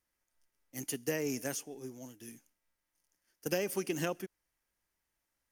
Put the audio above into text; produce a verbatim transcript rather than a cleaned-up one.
And today, that's what we want to do. Today, if we can help you